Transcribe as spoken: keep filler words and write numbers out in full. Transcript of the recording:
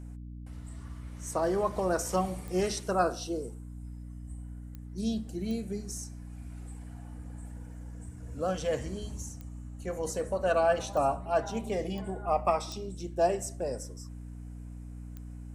Saiu a coleção Extra G. Incríveis lingeries que você poderá estar adquirindo a partir de dez peças.